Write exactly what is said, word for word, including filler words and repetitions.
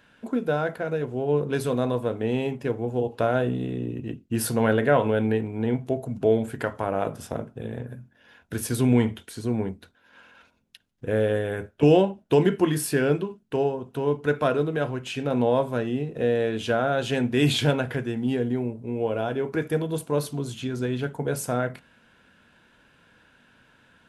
Cuidar, cara, eu vou lesionar novamente, eu vou voltar e isso não é legal, não é nem, nem um pouco bom ficar parado, sabe? É, preciso muito, preciso muito. É, tô, tô me policiando, tô, tô preparando minha rotina nova aí, é, já agendei já na academia ali um, um horário, eu pretendo nos próximos dias aí já começar